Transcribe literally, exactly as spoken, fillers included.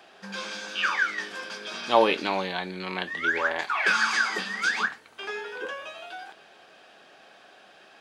Oh wait, no wait, I didn't meant to do that.